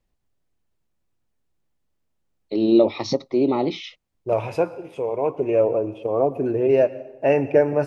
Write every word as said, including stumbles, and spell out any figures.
لو حسبت ايه معلش؟ لو حسبت السعرات اللي السعرات اللي هي ايا كان